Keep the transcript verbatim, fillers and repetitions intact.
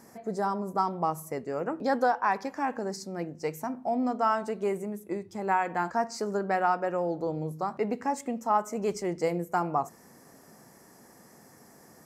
yapacağımızdan bahsediyorum. Ya da erkek arkadaşımla gideceksem onunla daha önce gezdiğimiz ülkelerden, kaç yıldır beraber olduğumuzdan ve birkaç gün tatil geçireceğimizden bahsediyorum.